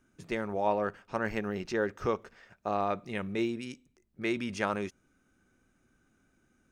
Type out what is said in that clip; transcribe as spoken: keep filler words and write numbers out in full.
Darren Waller, Hunter Henry, Jared Cook, uh, you know, maybe maybe Jonnu